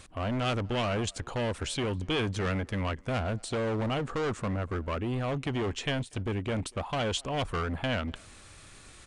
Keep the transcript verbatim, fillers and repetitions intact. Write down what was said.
I'm not obliged to call for sealed bids or anything like that, so when I've heard from everybody, I'll give you a chance to bid against the highest offer in hand.